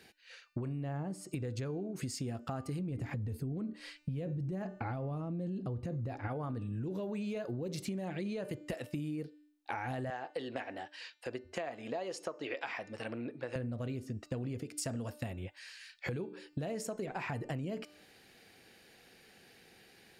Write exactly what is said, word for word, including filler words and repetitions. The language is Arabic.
والناس إذا جو في سياقاتهم يتحدثون يبدأ عوامل أو تبدأ عوامل لغوية واجتماعية في التأثير على المعنى. فبالتالي لا يستطيع أحد مثلا مثلا النظرية التداولية في اكتساب اللغة الثانية، حلو، لا يستطيع أحد أن يكتب